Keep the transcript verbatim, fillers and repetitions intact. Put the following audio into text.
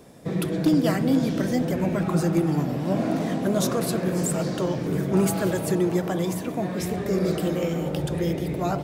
Tutti gli anni gli presentiamo qualcosa di nuovo. L'anno scorso abbiamo fatto un'installazione in via Palestro con queste tele che, le, che tu vedi qua.